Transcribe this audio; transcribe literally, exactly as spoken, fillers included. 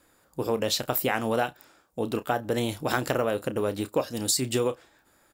wuxuu dhahay shaqo fiican wada oo dulqaad badan yahay waxaan ka rabaa ka dhawaajiyay kooxda inuu sii joogo